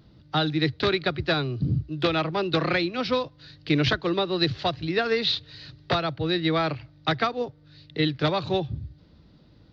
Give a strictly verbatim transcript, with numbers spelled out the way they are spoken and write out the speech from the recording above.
al director y capitán don Armando Reynoso, que nos ha colmado de facilidades para poder llevar a cabo el trabajo